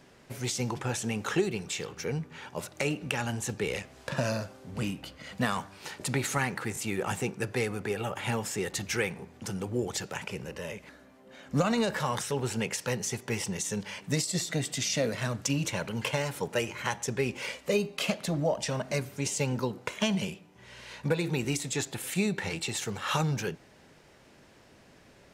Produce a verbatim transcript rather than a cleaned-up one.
Every single person, including children, of eight gallons of beer per week. Now, to be frank with you, I think the beer would be a lot healthier to drink than the water back in the day. Running a castle was an expensive business, and this just goes to show how detailed and careful they had to be. They kept a watch on every single penny. And believe me, these are just a few pages from hundreds.